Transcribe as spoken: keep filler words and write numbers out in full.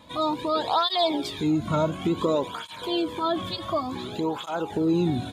O for orange. P for peacock. P for peacock. Q for queen.